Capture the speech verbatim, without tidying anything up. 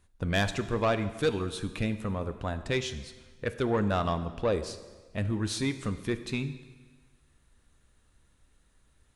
the master providing fiddlers who came from other plantations, if there were none on the place, and who received from fifteen